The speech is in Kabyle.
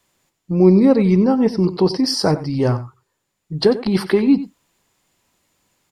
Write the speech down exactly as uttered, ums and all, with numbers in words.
Munir yenna i tmeṭṭut-is Seɛdiya: Jack yefka-iyi-d